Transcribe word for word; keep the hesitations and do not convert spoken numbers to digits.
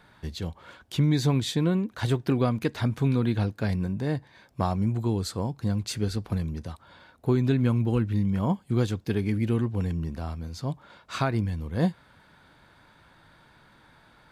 되죠. 김미성 씨는 가족들과 함께 단풍놀이 갈까 했는데 마음이 무거워서 그냥 집에서 보냅니다. 고인들 명복을 빌며 유가족들에게 위로를 보냅니다 하면서 하림의 노래